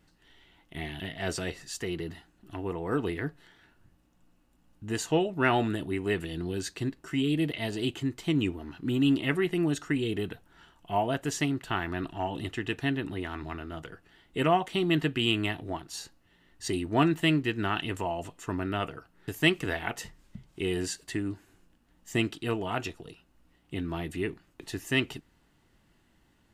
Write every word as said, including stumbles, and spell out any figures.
And as I stated a little earlier, this whole realm that we live in was con- created as a continuum, meaning everything was created all at the same time and all interdependently on one another. It all came into being at once. See, one thing did not evolve from another. To think that is to think illogically, in my view. To think